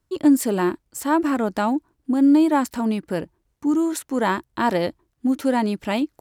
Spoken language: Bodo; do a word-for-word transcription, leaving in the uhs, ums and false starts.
बे ओनसोला सा भारतआव मोननै राजथावनिफोर पुरुषपुरा आरो मथुरानिफ्राय